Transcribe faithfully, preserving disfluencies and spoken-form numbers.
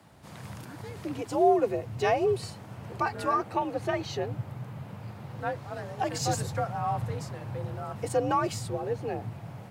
I don't think it's all of it, James. Back to our conversation. No, I don't think it's just struck that half decent, it'd been enough. It's a nice one, isn't it?